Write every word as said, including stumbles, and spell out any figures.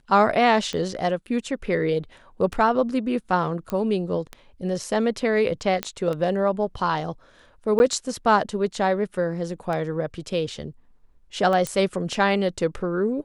Our ashes at a future period will probably be found commingled in the cemetery attached to a venerable pile, for which the spot to which I refer has acquired a reputation. Shall I say from China to Peru,